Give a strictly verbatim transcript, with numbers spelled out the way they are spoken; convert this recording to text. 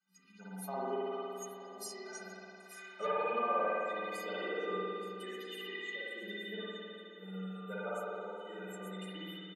Nous allons fardeau c'est pas ça. Alors on a une série, qu'est-ce qui fait chaque mesure, d'avoir cette partie à la fois écrite,